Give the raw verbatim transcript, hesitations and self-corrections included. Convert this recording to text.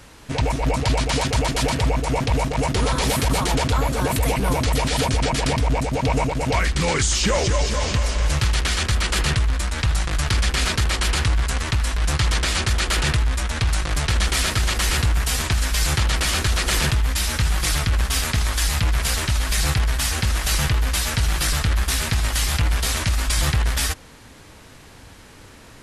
White Noise Show.